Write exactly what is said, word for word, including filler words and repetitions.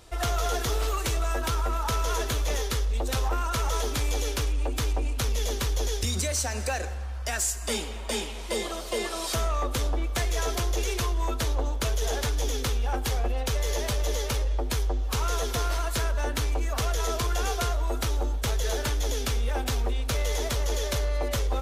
DJ Shankar S D